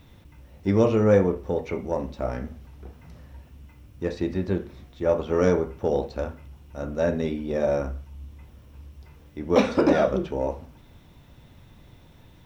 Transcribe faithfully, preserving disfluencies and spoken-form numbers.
He was a railway porter at one time. Yes, he did a job as a railway porter, and then he uh, he worked in the abattoir.